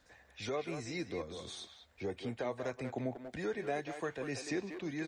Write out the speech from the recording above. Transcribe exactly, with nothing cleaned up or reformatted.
Jovens e idosos. Joaquim Távora tem como prioridade fortalecer o turismo